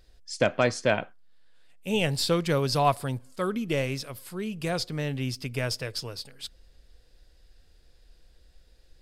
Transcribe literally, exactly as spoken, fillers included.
step by step. And Sojo is offering thirty days of free guest amenities to Guest X listeners.